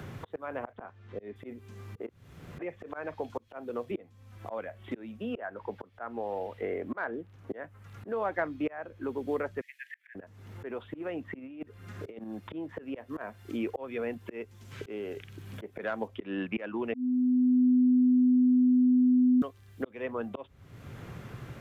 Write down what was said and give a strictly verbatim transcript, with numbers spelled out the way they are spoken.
semanas atrás, es decir, eh, varias semanas comportándonos bien. Ahora, si hoy día nos comportamos eh, mal, ¿ya? No va a cambiar lo que ocurra este fin de semana, pero sí va a incidir en quince días más, y obviamente eh, que esperamos que el día lunes no, no queremos en dos